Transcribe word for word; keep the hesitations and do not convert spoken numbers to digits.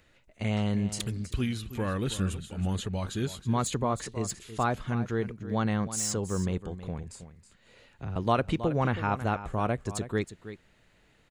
And, and please, for our listeners, a Monster Box is? Monster Box is five hundred one-ounce silver maple coins. Uh, a lot of people want to have that product. It's a great